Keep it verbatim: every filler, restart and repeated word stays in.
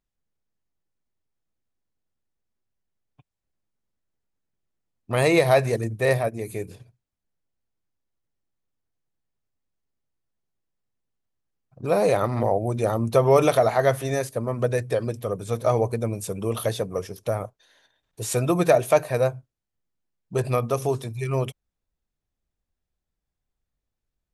ما هي هاديه، الانتايه هاديه كده. لا يا عم موجود يا عم. طب اقول لك على حاجه، في ناس كمان بدات تعمل ترابيزات قهوه كده من صندوق الخشب لو شفتها، الصندوق بتاع الفاكهه ده، بتنضفه وتدهنه وت-